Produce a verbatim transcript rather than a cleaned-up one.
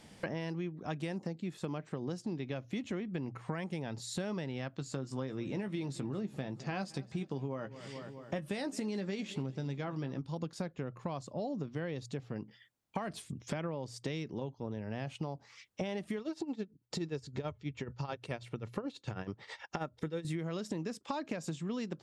And we, again, thank you so much for listening to Gut Future. We've been cranking on so many episodes lately, interviewing some really fantastic people who are advancing innovation within the government and public sector across all the various different parts, federal, state, local, and international. And if you're listening to, to this Gut Future podcast for the first time, uh, for those of you who are listening, this podcast is really the